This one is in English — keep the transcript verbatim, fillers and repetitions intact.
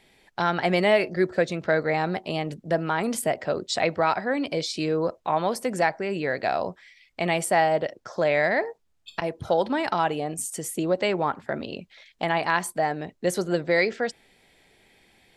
Um, I'm in a group coaching program, and the mindset coach, I brought her an issue almost exactly a year ago. And I said, Claire, I polled my audience to see what they want from me. And I asked them, this was the very first